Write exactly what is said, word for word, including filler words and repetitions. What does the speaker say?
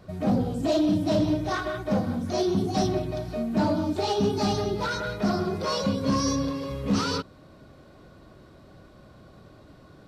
Cùng xinh xinh các cùng xinh xinh, cùng xinh xinh các cùng xinh xinh.